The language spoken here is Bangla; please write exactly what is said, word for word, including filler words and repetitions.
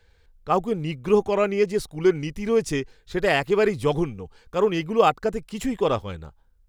কাউকে নিগ্রহ করা নিয়ে যে স্কুলের নীতি রয়েছে সেটা একেবারেই জঘন্য, কারণ এগুলো আটকাতে কিছুই করা হয় না।